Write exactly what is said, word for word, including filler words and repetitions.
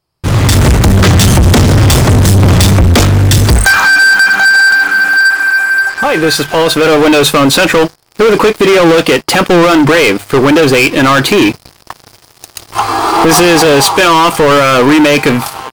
Hi, this is Paul Acevedo of Windows Phone Central, here with a quick video look at Temple Run Brave for Windows eight and R T. This is a spin-off or a remake of